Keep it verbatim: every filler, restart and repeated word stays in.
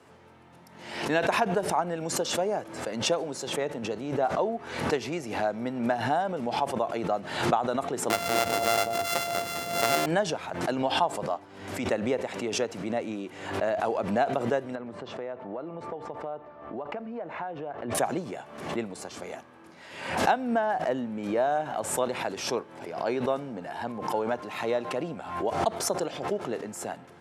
لنتحدث عن المستشفيات، فإنشاء مستشفيات جديدة أو تجهيزها من مهام المحافظة أيضا بعد نقل صلاحيات. نجحت المحافظة في تلبية احتياجات بناء أو أبناء بغداد من المستشفيات والمستوصفات، وكم هي الحاجة الفعلية للمستشفيات. أما المياه الصالحة للشرب فهي أيضا من أهم مقومات الحياة الكريمة وأبسط الحقوق للإنسان.